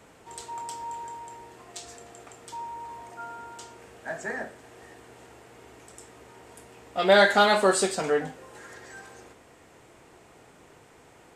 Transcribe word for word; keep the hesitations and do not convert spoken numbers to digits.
That's it. Americano for six hundred.